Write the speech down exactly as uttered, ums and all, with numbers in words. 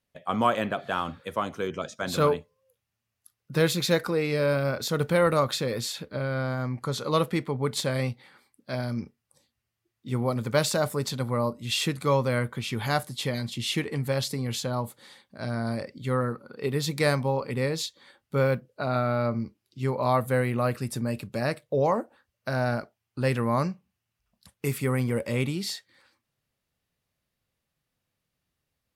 I might end up down if I include like spender so, money. There's exactly, uh, so the paradox is, because um, a lot of people would say, um, you're one of the best athletes in the world, you should go there because you have the chance, you should invest in yourself. Uh, you're, it is a gamble, it is, but um, you are very likely to make it back. Or uh, later on, if you're in your eighties,